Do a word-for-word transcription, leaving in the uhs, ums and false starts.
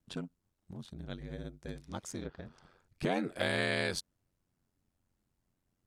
שלו. כמו שנראה לי מקסי וכן. כן,